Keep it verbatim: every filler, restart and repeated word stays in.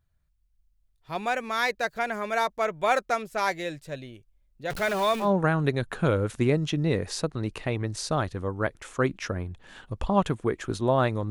हमर माय तखन हमरा पर बड़ तमसा गेल छलीह जखन हम While rounding a curve, the engineer suddenly came in sight of a wrecked freight train, a part of which was lying on